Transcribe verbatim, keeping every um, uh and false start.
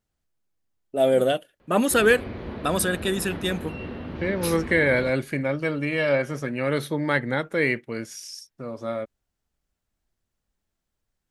la verdad. Vamos a ver, vamos a ver qué dice el tiempo. Sí, pues es que al, al final del día ese señor es un magnate y pues, o sea,